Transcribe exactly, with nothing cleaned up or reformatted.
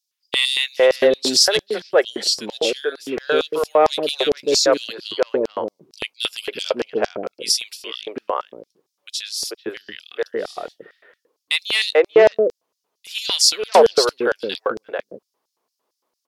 And he's kind of just like smoked in the air for a while, waking up and going home. Like nothing had happened. He seemed fine. He seemed fine. Which is, which is very, odd. very odd. And yet, and yet he also, he also returned to work the next day.